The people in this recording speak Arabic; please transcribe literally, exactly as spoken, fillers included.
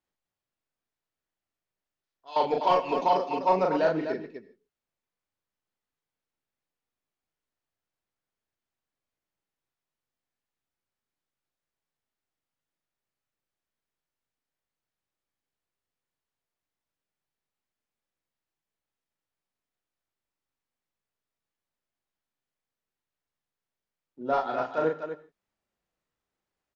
اه، مقار... مقار... مقارنه باللي قبل كده. لا، انا اختلف.